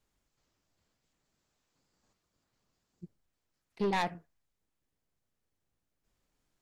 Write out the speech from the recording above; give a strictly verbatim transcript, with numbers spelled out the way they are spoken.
Claro.